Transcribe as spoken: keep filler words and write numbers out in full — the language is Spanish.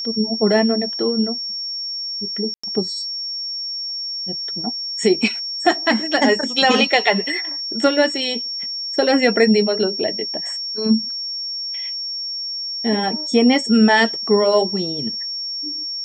Neptuno, Urano, Neptuno, pues Neptuno, sí. Es la única can... solo así, solo así aprendimos los planetas. Mm. Uh, ¿Quién es Matt Groening?